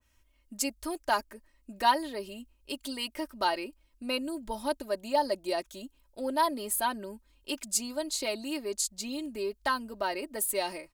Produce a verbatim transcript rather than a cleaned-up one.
ਜਿੱਥੋਂ ਤੱਕ ਗੱਲ ਰਹੀ ਇੱਕ ਲੇਖਕ ਬਾਰੇ, ਮੈਨੂੰ ਬਹੁਤ ਵਧੀਆ ਲੱਗਿਆ ਕੀ ਉਨ੍ਹਾਂ ਨੇ ਸਾਨੂੰ ਇੱਕ ਜੀਵਨ ਸ਼ੈਲੀ ਵਿੱਚ ਜੀਣ ਦੇ ਢੰਗ ਬਾਰੇ ਦੱਸਿਆ ਹੈ